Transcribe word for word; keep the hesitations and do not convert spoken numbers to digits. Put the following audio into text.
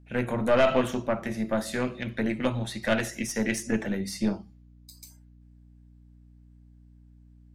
recordada por su participación en películas musicales y series de televisión.